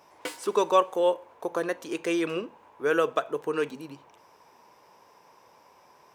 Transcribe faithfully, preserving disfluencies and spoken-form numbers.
suka gorko koko natti e kaye mum welo baɗɗo ponoji ɗiɗi